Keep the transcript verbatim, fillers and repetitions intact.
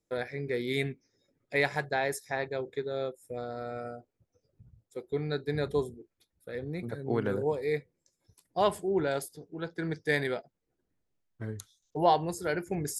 رايحين جايين، اي حد عايز حاجه وكده. ف فكنا الدنيا تظبط. فاهمني، ده في كان اولى اللي ده. هو ايه. اه، في اولى يا اسطى، اولى الترم التاني بقى. ايوه. هو عبد الناصر عرفهم من